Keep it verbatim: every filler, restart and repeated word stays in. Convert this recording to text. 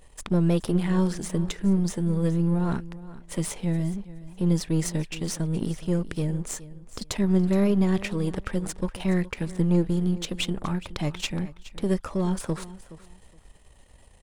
Some are making houses and tombs in the living rock, says Hiran, and his researches on the Ethiopians determine very naturally the principal character of the Nubian Egyptian architecture to the colossal.